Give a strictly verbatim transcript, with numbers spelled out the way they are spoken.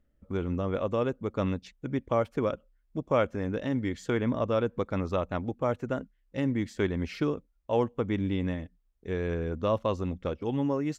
ve Adalet Bakanı'nın çıktığı bir parti var. Bu partinin de en büyük söylemi, Adalet Bakanı zaten bu partiden, en büyük söylemi şu: Avrupa Birliği'ne e, daha fazla muhtaç olmamalıyız.